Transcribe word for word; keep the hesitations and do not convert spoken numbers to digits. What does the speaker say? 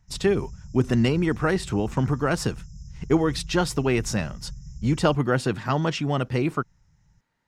too, with the Name Your Price tool from Progressive. It works just the way it sounds. You tell Progressive how much you want to pay for